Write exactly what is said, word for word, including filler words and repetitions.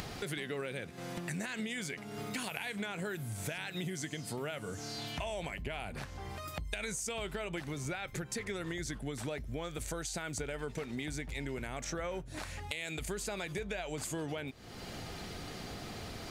The video, go right ahead. And that music, God, I have not heard that music in forever. Oh my God. That is so incredible because that particular music was like one of the first times I'd ever put music into an outro. And the first time I did that was for when